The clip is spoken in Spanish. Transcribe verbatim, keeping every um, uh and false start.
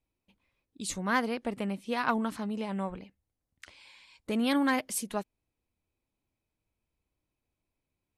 y su madre pertenecía a una familia noble. Tenían una situación